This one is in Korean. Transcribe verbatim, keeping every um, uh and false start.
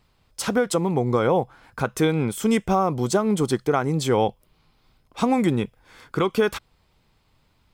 차별점은 뭔가요? 같은 순위파 무장 조직들 아닌지요? 황운규님, 그렇게 다...